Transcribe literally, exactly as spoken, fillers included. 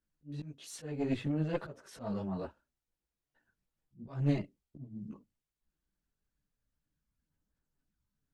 bizim kişisel gelişimimize katkı sağlamalı. Hani